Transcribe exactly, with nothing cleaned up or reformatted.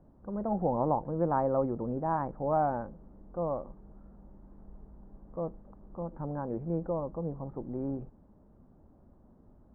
ก็ไม่ต้องห่วงเราหรอกไม่เป็นไรเราอยู่ตรงนี้ได้เพราะว่าก็ก็ก็ทำงานอยู่ที่นี่ก็ก็มีความสุขดี